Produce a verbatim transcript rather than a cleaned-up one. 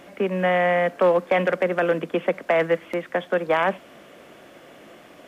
την, το Κέντρο Περιβαλλοντικής Εκπαίδευσης Καστοριάς.